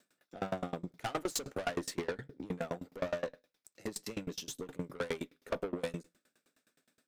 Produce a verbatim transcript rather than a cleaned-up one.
Um, kind of a surprise here, you know, but his team is just looking great. Couple wins.